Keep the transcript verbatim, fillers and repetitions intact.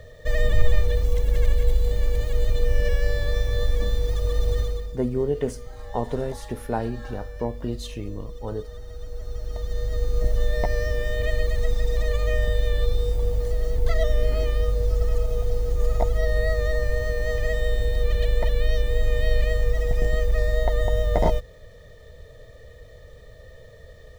The unit is authorized to fly the appropriate streamer on its